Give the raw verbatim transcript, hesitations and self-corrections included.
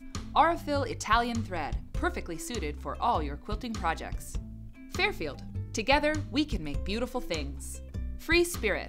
Aurifil Italian thread, perfectly suited for all your quilting projects. Fairfield, together we can make beautiful things. Free Spirit,